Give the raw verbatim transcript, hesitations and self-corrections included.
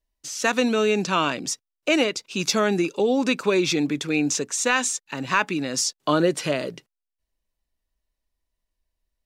seven million times. In it, he turned the old equation between success and happiness on its head.